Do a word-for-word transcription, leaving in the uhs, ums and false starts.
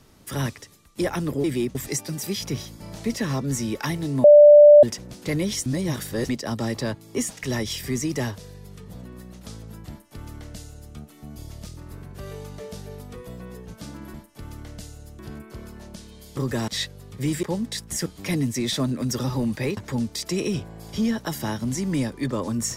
fragt. Ihr Anruf ist uns wichtig. Bitte haben Sie einen Moment. Der nächste Mitarbeiter ist gleich für Sie da. Rogatsch. w w w punkt zu kennen Sie schon unsere Homepage punkt de. Hier erfahren Sie mehr über uns.